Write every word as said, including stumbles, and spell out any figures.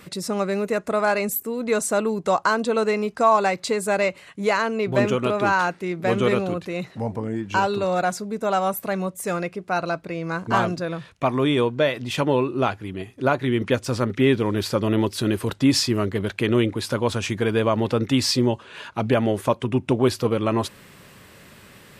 Ci sono venuti a trovare in studio. Saluto Angelo De Nicola e Cesare Ianni, ben trovati, benvenuti. Buon pomeriggio. Allora, subito la vostra emozione, chi parla prima? Ma Angelo. Parlo io, beh, diciamo lacrime. Lacrime in Piazza San Pietro, è stata un'emozione fortissima, anche perché noi in questa cosa ci credevamo tantissimo, abbiamo fatto tutto questo per la nostra